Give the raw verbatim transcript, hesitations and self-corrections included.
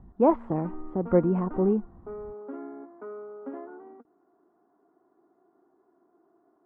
"Yes, sir," said Bertie happily.